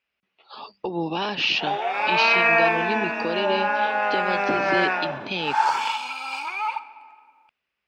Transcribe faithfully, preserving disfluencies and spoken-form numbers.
ububasha, inshingano n'imikorere by'abagize Inteko